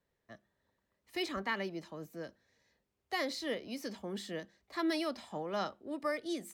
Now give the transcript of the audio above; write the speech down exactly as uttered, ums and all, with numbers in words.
非常大的一笔投资。但是与此同时，他们又投了 Uber Eats